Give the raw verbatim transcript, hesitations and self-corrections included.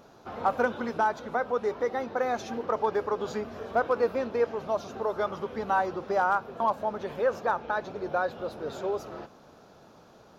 A tranquilidade que vai poder pegar empréstimo para poder produzir, vai poder vender para os nossos programas do P N A E e do P A A. É uma forma de resgatar a dignidade para as pessoas.